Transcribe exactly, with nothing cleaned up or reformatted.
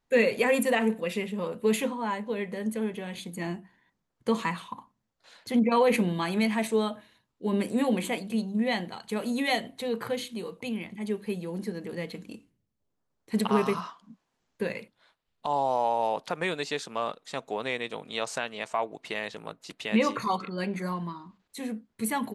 对，压力最大是博士的时候，博士后啊，或者等教授这段时间都还好。就你知道为什么吗？因为他说我们，因为我们是在一个医院的，只要医院这个科室里有病人，他就可以永久的留在这里，他就不会被。啊。对，哦，他没有那些什么像国内那种你要三年发五篇什么几篇没有几这。考核，你知道吗？就是不像国